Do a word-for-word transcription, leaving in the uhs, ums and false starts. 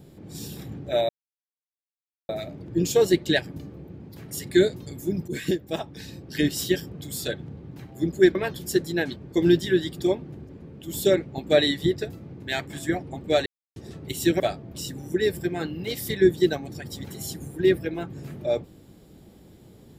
Euh, euh, une chose est claire, c'est que vous ne pouvez pas réussir tout seul. Vous ne pouvez pas mettre toute cette dynamique. Comme le dit le dicton, tout seul on peut aller vite, mais à plusieurs on peut aller vite. Et c'est vrai, si vous voulez vraiment un effet levier dans votre activité, si vous voulez vraiment euh,